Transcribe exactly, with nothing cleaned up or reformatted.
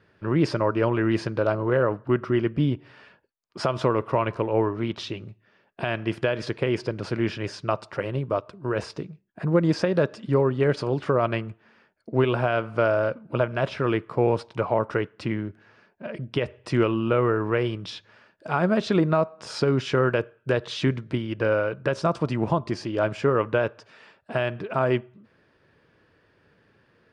reason, or the only reason that I'm aware of, would really be some sort of chronicle overreaching. And if that is the case, then the solution is not training, but resting. And when you say that your years of ultra running will have uh, will have naturally caused the heart rate to uh, get to a lower range, I'm actually not so sure that that should be the, that's not what you want to see. I'm sure of that. And I,